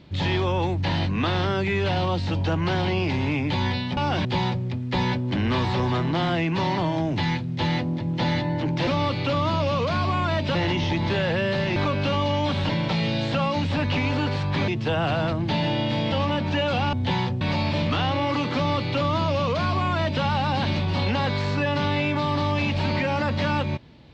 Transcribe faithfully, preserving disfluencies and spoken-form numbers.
血を紛らわすために望まないものってことを覚えたにしてことをそうさ傷ついたそれでは守ることを覚えたなくせないものいつからか